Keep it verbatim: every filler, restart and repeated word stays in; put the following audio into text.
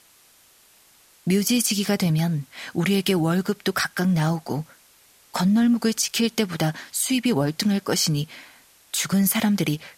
묘지지기가 되면 우리에게 월급도 각각 나오고 건널목을 지킬 때보다 수입이 월등할 것이니 죽은 사람들이